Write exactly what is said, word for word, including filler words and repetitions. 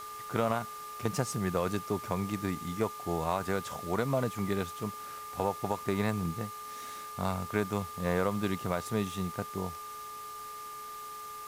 그러나 괜찮습니다. 어제 또 경기도 이겼고, 아, 제가 오랜만에 중계를 해서 좀 버벅버벅 되긴 했는데, 아, 그래도, 예, 여러분들이 이렇게 말씀해 주시니까 또